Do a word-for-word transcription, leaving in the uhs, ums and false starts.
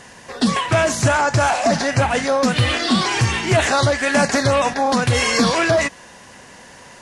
بس هذا حجب عيوني يا خلق لا تلوموني.